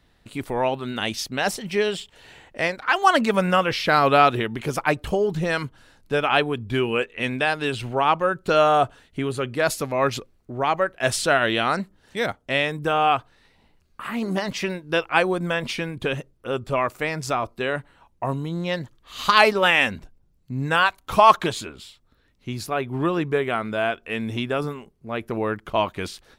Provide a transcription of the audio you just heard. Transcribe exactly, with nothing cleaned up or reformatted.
Thank you for all the nice messages. And I want to give another shout out here because I told him that I would do it, and that is Robert. Uh, he was a guest of ours, Robert Assarian. Yeah. And uh, I mentioned that I would mention to, uh, to our fans out there, Armenian Highland, not Caucasus. He's like really big on that, and he doesn't like the word caucus.